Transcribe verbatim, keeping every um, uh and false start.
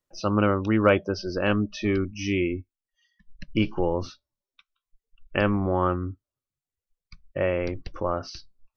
So I'm going to rewrite this as M two G equals M one A plus